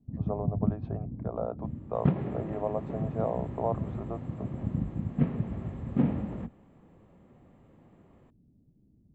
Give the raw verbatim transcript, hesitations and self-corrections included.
Salunõe politseinikele tuttav vägivallatsemise ja autovarguse tõttu.